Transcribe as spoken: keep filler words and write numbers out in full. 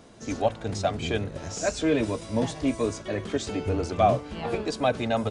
Watt consumption. Yes. That's really what most people's electricity bill is about. Yeah. I think this might be number